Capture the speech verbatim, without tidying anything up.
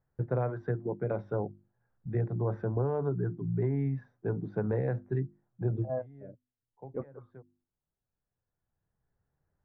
Entrava e saía de uma operação dentro de uma semana, dentro do mês, dentro do semestre, dentro do É, dia? Qual que eu, era o seu?